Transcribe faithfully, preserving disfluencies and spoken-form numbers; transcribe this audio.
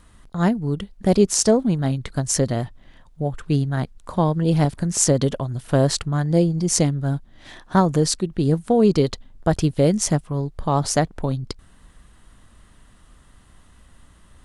I would that it still remained to consider what we might calmly have considered on the first Monday in December, how this could be avoided, but events have rolled past that point.